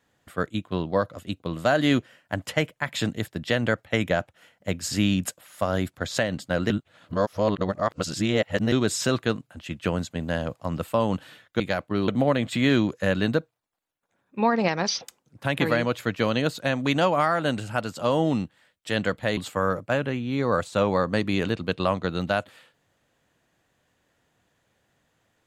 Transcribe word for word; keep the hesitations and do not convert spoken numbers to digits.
for equal work of equal value and take action if the gender pay gap exceeds five percent. Now, Lil Murphy is Silken, and she joins me now on the phone. Good gap rule. Good morning to you, uh, Linda. Morning, Emmett. Thank you very much for joining us. And um, we know Ireland has had its own gender pay for about a year or so, or maybe a little bit longer than that.